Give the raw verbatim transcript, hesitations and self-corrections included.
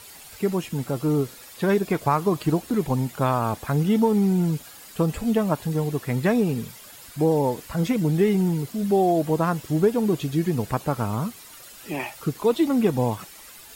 어떻게 보십니까? 그 제가 이렇게 과거 기록들을 보니까 반기문 전 총장 같은 경우도 굉장히 뭐 당시 문재인 후보보다 한 두 배 정도 지지율이 높았다가 예. 그 꺼지는 게 뭐